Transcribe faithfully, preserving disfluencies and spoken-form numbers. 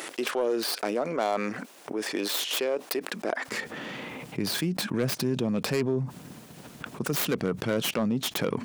It was a young man with his chair tipped back. His feet rested on a table with a slipper perched on each toe.